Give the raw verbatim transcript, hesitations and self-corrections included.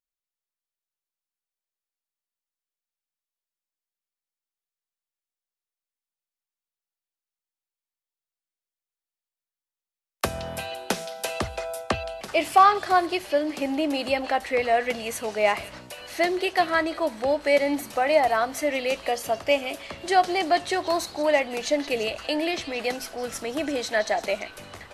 इरफान खान की film Hindi medium का trailer release हो गया है। फिल्म की कहानी को वो पेरेंट्स बड़े आराम से रिलेट कर सकते हैं जो अपने बच्चों को स्कूल एडमिशन के लिए इंग्लिश मीडियम स्कूल्स में ही भेजना चाहते हैं।